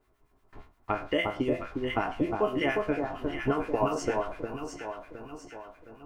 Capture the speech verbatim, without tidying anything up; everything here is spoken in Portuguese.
até que a hipoteca não possa